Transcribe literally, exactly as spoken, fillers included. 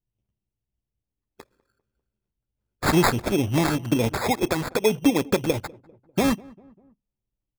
Слушай, Серый, мужик, блядь, хуй там с тобой думать-то, блядь, а?